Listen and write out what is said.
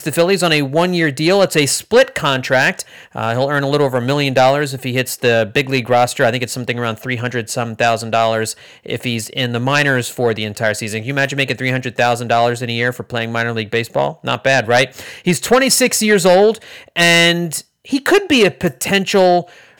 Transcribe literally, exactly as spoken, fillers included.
the Phillies on a one-year deal. It's a split contract. Uh, he'll earn a little over a million dollars if he hits the big league roster. I think it's something around three hundred some thousand dollars if he's in the minors for the entire season. Can you imagine making three hundred thousand dollars in a year for playing minor league baseball? Not bad, right? He's twenty-six years old, and he could be a potential